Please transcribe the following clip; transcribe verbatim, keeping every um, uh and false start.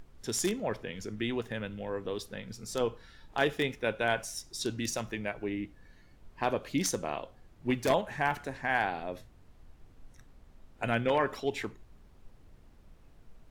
to see more things and be with him in more of those things. And so I think that that should be something that we have a piece about. We don't have to have, and I know our culture